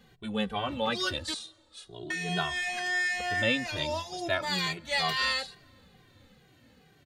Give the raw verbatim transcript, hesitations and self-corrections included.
We went on like this, slowly enough, but the main thing was that we made progress.